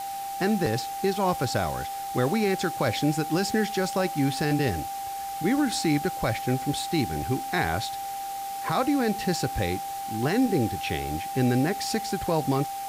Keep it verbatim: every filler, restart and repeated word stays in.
And this is Office Hours, where we answer questions that listeners just like you send in. We received a question from Stephen who asked, how do you anticipate lending to change in the next six to twelve months